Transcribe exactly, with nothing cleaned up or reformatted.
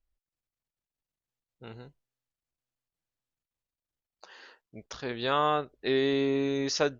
Mhm. Donc, très bien. Et ça,